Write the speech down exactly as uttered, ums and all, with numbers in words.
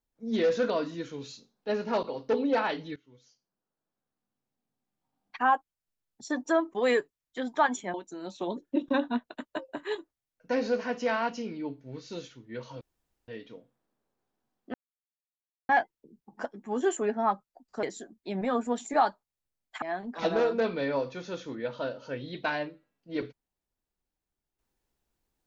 也是搞艺术史，但是他要搞东亚艺术史。他是真不会就是赚钱，我只能说。但是他家境又不是属于很那种。那可不是属于很好，可也是也没有说需要钱。啊，那那没有，就是属于很很一般，也